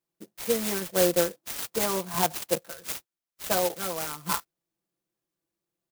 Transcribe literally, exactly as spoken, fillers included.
ten years later, still have stickers. So, oh wow.